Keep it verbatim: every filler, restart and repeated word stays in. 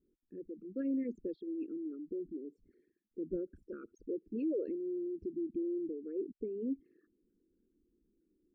as a designer, especially when you own your own business, the buck stops with you and you need to be doing the right thing